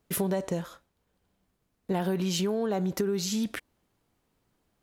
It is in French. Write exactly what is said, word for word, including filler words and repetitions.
fondateur. La religion, la mythologie,